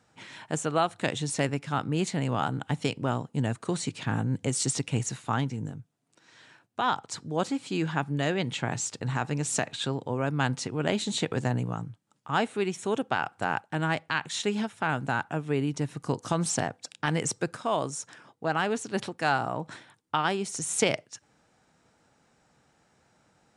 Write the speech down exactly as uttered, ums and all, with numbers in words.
As a love coach and say they can't meet anyone, I think, well, you know, of course you can. It's just a case of finding them. But what if you have no interest in having a sexual or romantic relationship with anyone? I've really thought about that, and I actually have found that a really difficult concept. And it's because when I was a little girl, I used to sit